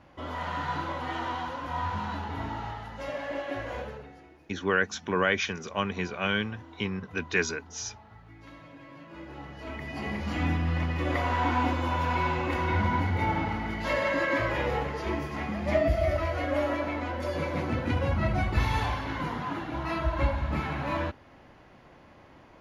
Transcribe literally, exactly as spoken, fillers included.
These were explorations on his own in the deserts.